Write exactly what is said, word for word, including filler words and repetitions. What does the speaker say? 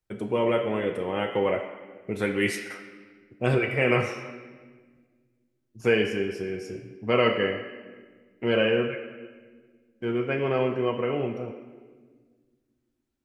Que tú puedes hablar con ellos, te van a cobrar el servicio. Así que no. Sí, sí, sí, sí. Pero ok. Mira, yo, yo te tengo una última pregunta.